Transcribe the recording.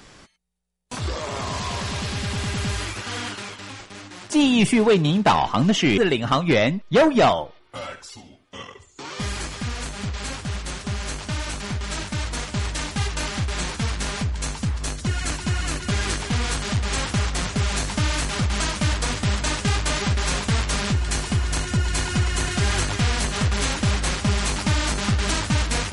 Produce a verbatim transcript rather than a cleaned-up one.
继续为您导航的是领航员悠悠。